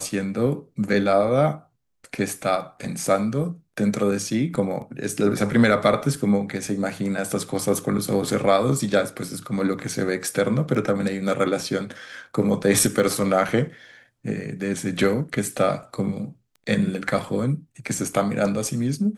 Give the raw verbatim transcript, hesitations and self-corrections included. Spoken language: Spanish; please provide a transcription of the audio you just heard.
haciendo velada, que está pensando dentro de sí, como es- esa primera parte es como que se imagina estas cosas con los ojos cerrados y ya después es como lo que se ve externo, pero también hay una relación como de ese personaje, eh, de ese yo que está como en el cajón y que se está mirando a sí mismo.